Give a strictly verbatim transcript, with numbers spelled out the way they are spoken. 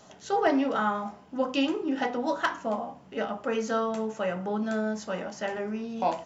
So when you are working, you have to work hard for your appraisal, for your bonus, for your salary. Oh.